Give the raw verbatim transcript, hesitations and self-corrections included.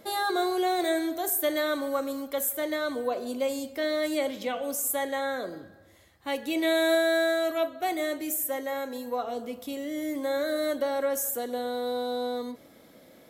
يا مولانا أنت السلام ومنك السلام وإليك يرجع السلام هجنا ربنا بالسلام وأدخلنا دار السلام.